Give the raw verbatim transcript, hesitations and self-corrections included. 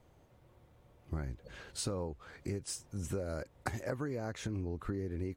Right. So it's that every action will create an